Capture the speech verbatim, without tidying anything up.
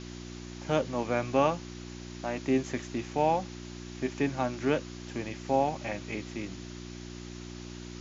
third November nineteen sixty-four, fifteen hundred, twenty-four and eighteen.